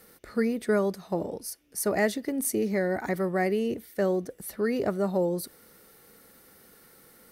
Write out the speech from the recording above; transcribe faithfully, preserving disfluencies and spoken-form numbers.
pre-drilled holes. So as you can see here, I've already filled three of the holes